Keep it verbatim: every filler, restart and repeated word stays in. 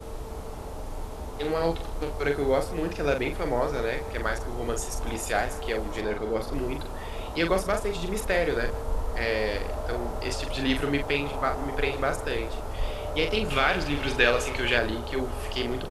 Tem uma autora que eu gosto muito, que ela é bem famosa, né? Que é mais por romances policiais, que é um gênero que eu gosto muito. E eu gosto bastante de mistério, né? É, então, esse tipo de livro me prende, me prende bastante. E aí tem vários livros dela, assim, que eu já li, que eu fiquei muito